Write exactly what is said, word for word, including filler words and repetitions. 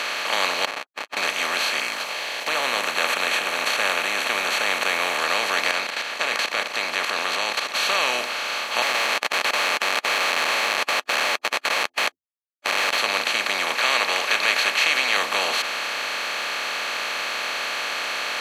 on one that you receive. We all know the definition of insanity is doing the same thing over and over again and expecting different results. So, someone keeping you accountable, it makes achieving your goals